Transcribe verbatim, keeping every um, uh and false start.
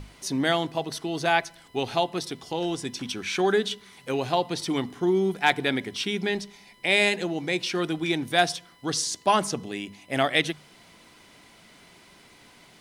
The Maryland Public Schools Act will help us to close the teacher shortage. It will help us to improve academic achievement, and it will make sure that we invest responsibly in our education.